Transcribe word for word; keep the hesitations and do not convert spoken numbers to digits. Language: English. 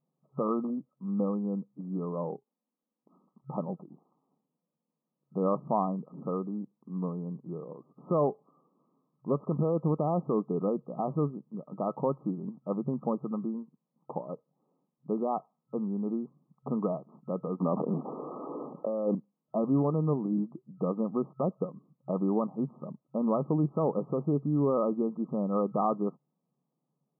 thirty million euro penalty. They are fined thirty million euros. So, let's compare it to what the Astros did, right? The Astros got caught cheating. Everything points to them being caught. They got immunity. Congrats. That does nothing. And everyone in the league doesn't respect them. Everyone hates them. And rightfully so, especially if you are a Yankee fan or a Dodger